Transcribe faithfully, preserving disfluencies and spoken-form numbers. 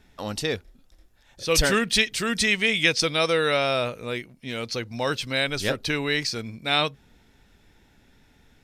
That one too. So Turn- True T- True T V gets another uh, like you know it's like March Madness yep. for two weeks, and now